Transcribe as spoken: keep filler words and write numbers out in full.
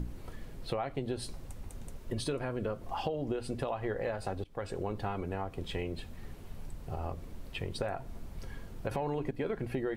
So I can just, instead of having to hold this until I hear S, I just press it one time and now I can change, uh, change that. If I want to look at the other configuration,